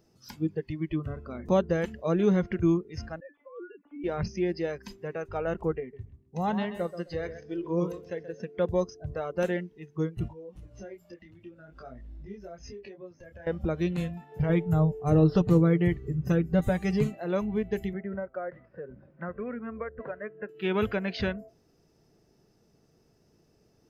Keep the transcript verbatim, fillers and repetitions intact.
with the T V tuner card. For that, all you have to do is connect all the three R C A jacks that are color coded. One end of the jacks will go inside the set-top box and the other end is going to go inside the T V tuner card. These R C A cables that I am plugging in right now are also provided inside the packaging along with the T V tuner card itself. Now do remember to connect the cable connection